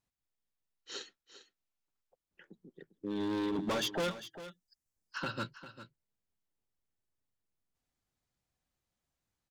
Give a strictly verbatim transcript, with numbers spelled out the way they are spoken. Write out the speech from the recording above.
Ee, başka?